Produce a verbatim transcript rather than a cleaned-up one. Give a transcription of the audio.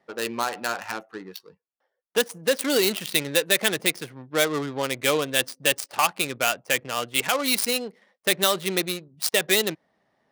but they might not have previously. That's that's really interesting, and that, that kind of takes us right where we want to go, and that's that's talking about technology. How are you seeing technology maybe step in and